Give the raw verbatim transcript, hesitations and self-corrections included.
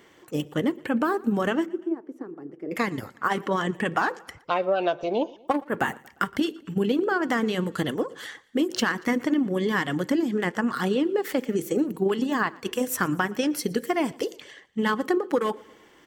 එක්වන ප්‍රභාත් මොරවකගේ අපි සම්බන්ධ කර ගන්නවා. ආයිබෝන් ප්‍රභාත්. ආයිබෝන් අපිනි. ඔව් ප්‍රභාත්. අපි මුලින්ම අවධානය යොමු කරමු මේ ජාත්‍යන්තර මූල්‍ය අරමුදල එහෙම නැත්නම් I M F එක විසින් ගෝලීය ආර්ථිකය සම්බන්ධයෙන් සිදු කර ඇති නවතම පුරෝ